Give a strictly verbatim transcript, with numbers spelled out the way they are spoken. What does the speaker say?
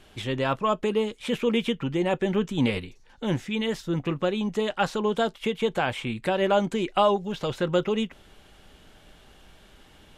și de aproapele și solicitudinea pentru tineri. În fine, Sfântul Părinte a salutat cercetașii care la întâi august au sărbătorit